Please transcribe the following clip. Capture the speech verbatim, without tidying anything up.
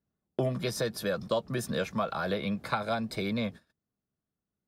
umgesetzt werden. Dort müssen erstmal alle in Quarantäne.